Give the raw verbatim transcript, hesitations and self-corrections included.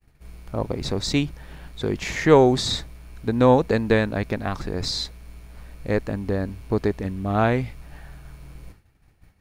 Okay, so see, so it shows the note, and then I can access it and then put it in my